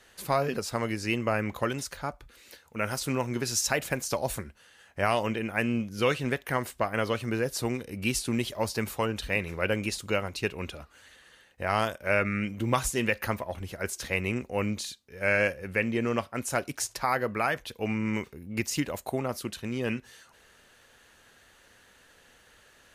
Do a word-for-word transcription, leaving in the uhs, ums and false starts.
Fall, das haben wir gesehen beim Collins Cup, und dann hast du nur noch ein gewisses Zeitfenster offen. Ja, und in einen solchen Wettkampf, bei einer solchen Besetzung, gehst du nicht aus dem vollen Training, weil dann gehst du garantiert unter. Ja, ähm, du machst den Wettkampf auch nicht als Training, und äh, wenn dir nur noch Anzahl X Tage bleibt, um gezielt auf Kona zu trainieren